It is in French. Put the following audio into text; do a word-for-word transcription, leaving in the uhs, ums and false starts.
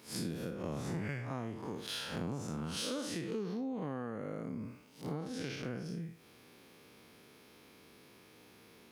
Et un jour, euh, ouais,